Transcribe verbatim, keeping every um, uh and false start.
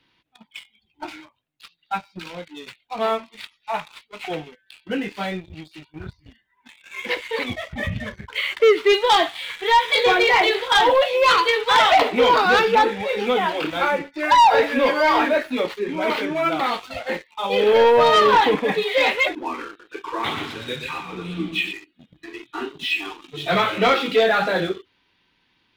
Ask me what the ah ah welcome. We don't find music, we don't see. It's the one. Definitely the one. Oh yeah. No, no, no, no, no. I just no. Let's see your face. Oh. The crop is at the top of the food chain, and the unchallenged. Emma, don't you care outside, dude?